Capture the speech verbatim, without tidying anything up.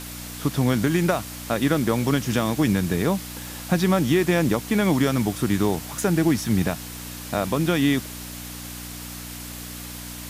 소통을 늘린다, 이런 명분을 주장하고 있는데요. 하지만 이에 대한 역기능을 우려하는 목소리도 확산되고 있습니다. 먼저 이